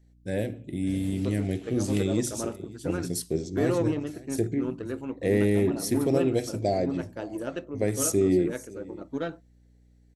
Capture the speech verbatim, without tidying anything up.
né? E minha Entonces, mãe tengamos de cozinha lado isso, cámaras e come profesionales, essas coisas mais, pero né? obviamente tienes que tener un Sempre, teléfono con una é, cámara se muy for na buena, o sea, con una universidade, calidad de vai productora, pero se ser, vea que es algo natural.